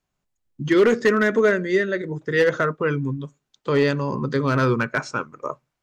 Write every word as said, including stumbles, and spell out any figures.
Yo creo que estoy en una época de mi vida en la que me gustaría viajar por el mundo. Todavía no, no tengo ganas de una casa, en verdad.